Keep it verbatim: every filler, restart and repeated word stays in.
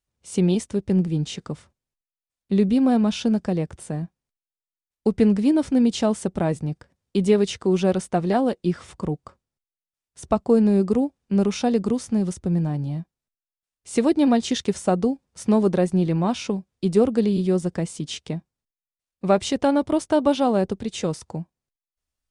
Семейство пингвинчиков. Любимая машина-коллекция. У пингвинов намечался праздник, и девочка уже расставляла их в круг. Спокойную игру нарушали грустные воспоминания. Сегодня мальчишки в саду снова дразнили Машу и дергали ее за косички. Вообще-то она просто обожала эту прическу.